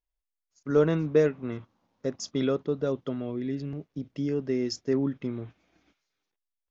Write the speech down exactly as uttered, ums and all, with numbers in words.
Florent Vergne, ex piloto de automovilismo y tío de este último.